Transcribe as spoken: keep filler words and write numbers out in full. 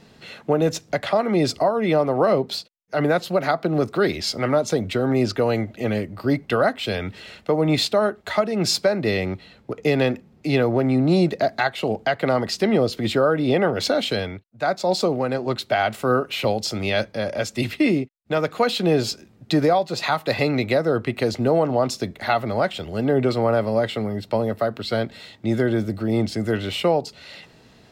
when its economy is already on the ropes. I mean, that's what happened with Greece. And I'm not saying Germany is going in a Greek direction, but when you start cutting spending in an, you know, when you need actual economic stimulus because you're already in a recession, that's also when it looks bad for Scholz and the uh, S D P. Now, the question is, do they all just have to hang together because no one wants to have an election? Lindner doesn't want to have an election when he's polling at five percent. Neither do the Greens, neither does Scholz.